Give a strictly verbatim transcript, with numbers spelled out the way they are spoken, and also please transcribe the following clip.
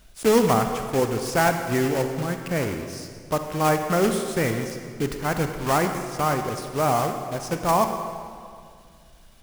So much for the sad view of my case, but like most things, it had a bright side as well as a dark.